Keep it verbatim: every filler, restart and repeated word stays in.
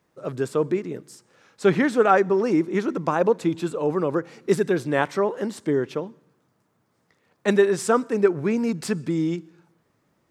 of disobedience. So here's what I believe, here's what the Bible teaches over and over, is that there's natural and spiritual, and that it's something that we need to be